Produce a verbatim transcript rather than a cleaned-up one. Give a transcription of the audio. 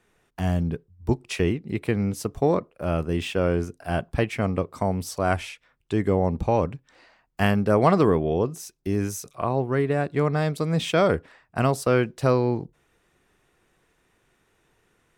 and BookCheat, you can support uh, these shows at patreon.com slash do go on pod. And uh, one of the rewards is I'll read out your names on this show and also tell